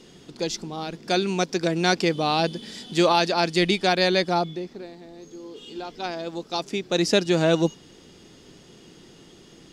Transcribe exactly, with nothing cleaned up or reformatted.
उत्कर्ष कुमार, कल मतगणना के बाद जो आज आरजेडी कार्यालय का आप देख रहे हैं जो इलाका है वो काफ़ी परिसर जो है वो